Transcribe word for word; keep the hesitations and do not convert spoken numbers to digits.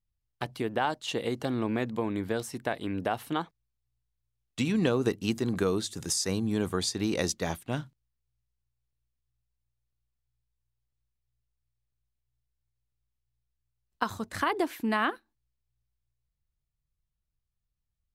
את יודעת שאיתן לומד באוניברסיטה עם דפנה? Do you know that Ethan goes to the same university as Daphna? אחותך דפנה?